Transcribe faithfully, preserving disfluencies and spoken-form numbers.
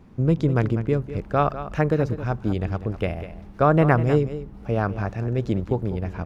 ไม่กินมันกินเปรี้ยวเผ็ดก็ท่านก็จะสุขภาพดีนะครับคนแก่ก็แนะนำให้พยายามพาท่านไม่กินพวกนี้นะครับ